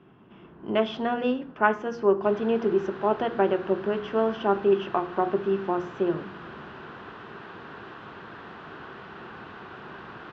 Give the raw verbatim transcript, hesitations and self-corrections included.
Nationally, prices will continue to be supported by the perpetual shortage of property for sale.